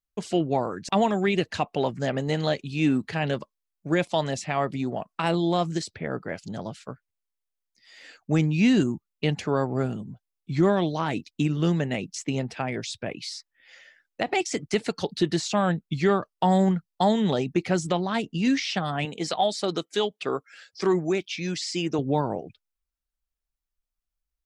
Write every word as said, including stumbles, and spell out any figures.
beautiful words. I want to read a couple of them and then let you kind of riff on this however you want. I love this paragraph, Nilofer. When you enter a room, your light illuminates the entire space. That makes it difficult to discern your own only, because the light you shine is also the filter through which you see the world.